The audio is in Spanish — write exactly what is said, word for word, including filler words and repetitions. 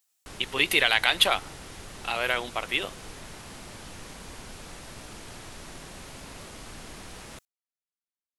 ¿Y pudiste ir a la cancha a ver algún partido?